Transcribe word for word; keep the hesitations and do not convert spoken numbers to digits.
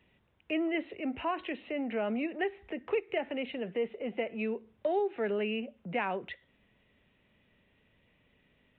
In this imposter syndrome, you, let's, the quick definition of this is that you overly doubt